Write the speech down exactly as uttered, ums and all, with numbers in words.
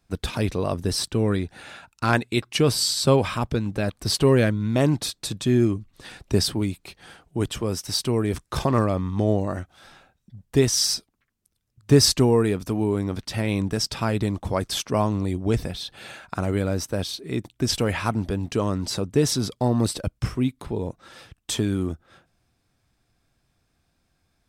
the title of this story. And it just so happened that the story I meant to do this week, which was the story of Conora Mór, this this story of the wooing of Etain, this tied in quite strongly with it. And I realised that it, this story hadn't been done. So this is almost a prequel to